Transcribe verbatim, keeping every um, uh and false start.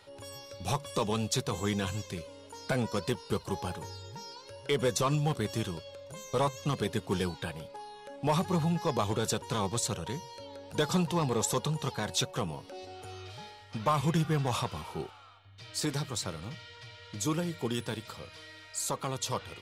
भक्त वंचित होई नाहंती तांको दिव्य कृपारु एबे जन्म बेदीरु रत्न बेदी को लेउटाणी महाप्रभुंको बाहुड़ा यात्रा अवसर रे देखंतु आमर स्वतंत्र कार्यक्रम बाहुड़ीबे महाबाहु सीधा प्रसारण जुलाई बीस तारीख सकाळ छह